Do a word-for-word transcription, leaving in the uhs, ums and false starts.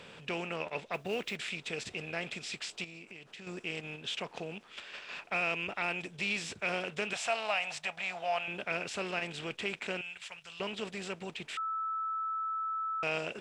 donor of aborted fetus in nineteen sixty-two in Stockholm. Um, and these, uh, then the cell lines, W one uh, cell lines were taken from the lungs of these aborted fetus. Uh,